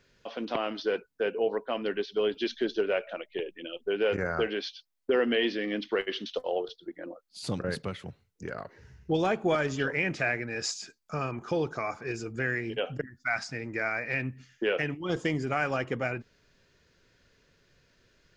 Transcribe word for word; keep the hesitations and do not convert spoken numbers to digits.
oftentimes that that overcome their disabilities just because they're that kind of kid. You know, they're that, yeah. they're just they're amazing inspirations to all of us to begin with. Something right. special. Yeah. Well, likewise, your antagonist, um, Kolikoff, is a very, yeah. very fascinating guy. And yeah. and one of the things that I like about it